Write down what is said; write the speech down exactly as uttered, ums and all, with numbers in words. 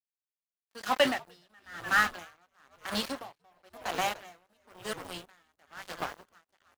คือเขาเป็นแบบนี้มานานมากแล้วค่ะอันนี้คือบอกมองไปตั้งแต่แรกแล้วว่าไม่ควรเลือกตรงนี้มาแต่ว่าเดี๋ยวบอกลูกค้าจะหา